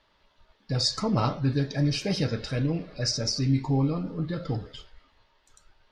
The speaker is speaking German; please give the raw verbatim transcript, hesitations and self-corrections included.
Das Komma bewirkt eine schwächere Trennung als das Semikolon und der Punkt.